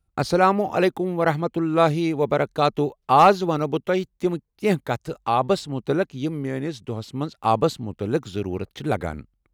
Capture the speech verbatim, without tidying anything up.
اسلام علیکم ورحمۃ اللہ وبرکاتہ آز ونہو بہٕ تۄہہِ تِم کینٛہہ کتھٕ آبس مُتعلق یِم میٲنِس دۄہس منٛز آبس مُتعلق ضروٗرت چھِ لگان۔